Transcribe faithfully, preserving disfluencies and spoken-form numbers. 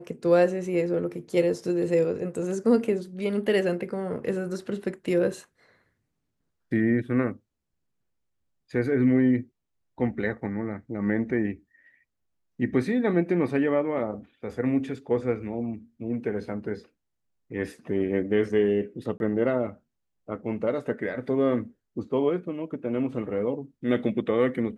que tú haces y eso, lo que quieres, tus deseos. Entonces como que es bien interesante como esas dos perspectivas. Sí, es una, sí, es, es muy complejo, ¿no? La, la mente y, y pues sí, la mente nos ha llevado a hacer muchas cosas, ¿no? Muy interesantes. Este, desde pues aprender a, a contar hasta crear todo, pues todo esto, ¿no? Que tenemos alrededor. Una computadora que nos